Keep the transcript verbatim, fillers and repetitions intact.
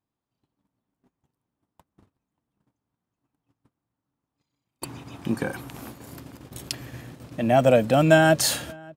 Okay. And now that I've done that,